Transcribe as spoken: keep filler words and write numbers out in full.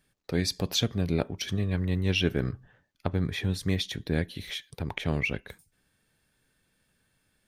To jest potrzebne dla uczynienia mnie nieżywym, abym się zmieścił do jakichś tam książek.